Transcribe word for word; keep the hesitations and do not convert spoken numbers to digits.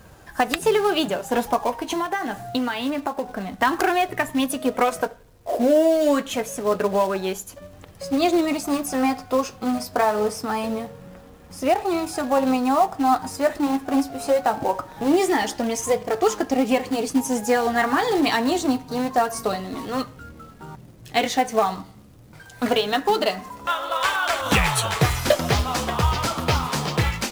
Хотите ли вы видео с распаковкой чемоданов и моими покупками? Там кроме этой косметики просто куча всего другого есть. С нижними ресницами эта тушь не справилась с моими. С верхними все более-менее ок, но с верхними, в принципе, все и так ок. Не знаю, что мне сказать про тушь, которая верхние ресницы сделала нормальными, а нижние какими-то отстойными. Ну, решать вам. Время пудры.